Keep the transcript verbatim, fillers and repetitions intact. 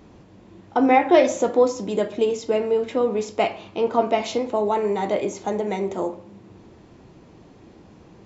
America is supposed to be the place where mutual respect and compassion for one another is fundamental